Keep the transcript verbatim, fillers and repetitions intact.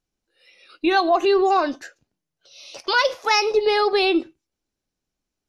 Yeah, what do you want? My friend moving.